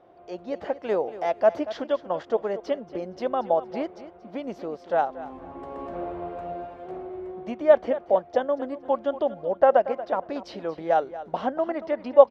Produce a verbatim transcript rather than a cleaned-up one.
এগিয়ে থাকলেও একাধিক সুযোগ নষ্ট করেছেন বেনজেমা, মদ্রিচ, ভিনিসিয়াসরা। দ্বিতীয়ার্ধের পঞ্চান্ন মিনিট পর্যন্ত মোটা দাগে চাপেই ছিল রিয়াল। বাহান্ন মিনিটে ডিবক